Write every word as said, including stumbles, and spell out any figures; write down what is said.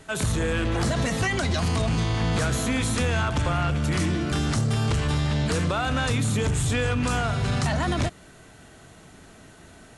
Θα πεθαίνω γι' αυτό. Κι ας είσαι απάτη, δεν πά να είσαι ψέμα. Καλά να